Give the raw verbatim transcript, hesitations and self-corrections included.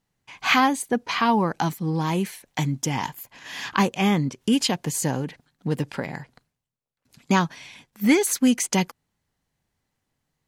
has the power of life and death. I end each episode with a prayer. Now, this week's declaration